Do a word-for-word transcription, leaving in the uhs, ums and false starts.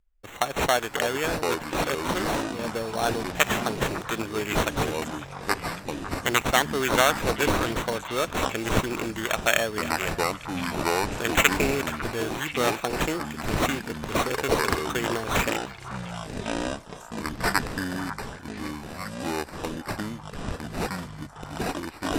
firefighted area where the viral patch function didn't really succeed. An example result for this and how it works can be seen in the upper area. When checking it with the zebra function, you can see that the surface is a pretty nice shape.